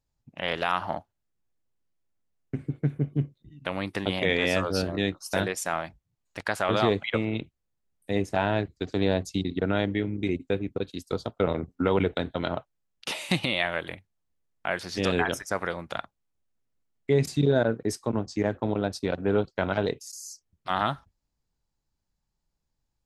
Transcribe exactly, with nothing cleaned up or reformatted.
El ajo. Está muy Ok, inteligente, eso eso, yo usted está. le sabe. Este cazador Yo de sí vampiros. aquí, exacto, eso le iba a decir. Yo no vi un videito así todo chistoso, pero luego le cuento mejor. Hágale. A ver, Sosito, Mira yo, lance esa pregunta. ¿qué ciudad es conocida como la ciudad de los canales? Ajá.